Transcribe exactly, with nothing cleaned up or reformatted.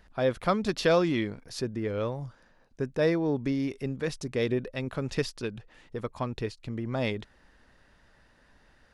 "I have come to tell you," said the Earl, "that they will be investigated and contested, if a contest can be made."